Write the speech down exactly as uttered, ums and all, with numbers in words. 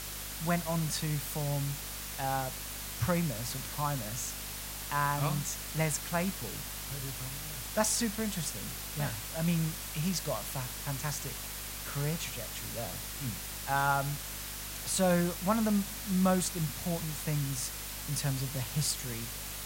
went on to form uh, Primus, or Primus, and oh. Les Claypool. That's super interesting. Yeah. yeah. I mean, he's got a fa- fantastic career trajectory there. Mm. Um, so one of the m- most important things in terms of the history